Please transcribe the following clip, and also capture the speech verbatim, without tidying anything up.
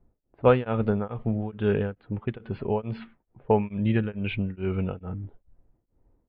Zwei Jahre danach wurde er zum Ritter des Ordens vom Niederländischen Löwen ernannt.